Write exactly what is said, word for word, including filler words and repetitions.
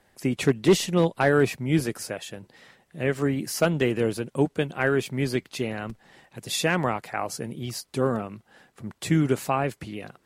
the traditional Irish music session. Every Sunday there's an open Irish music jam at the Shamrock House in East Durham from two to five p.m.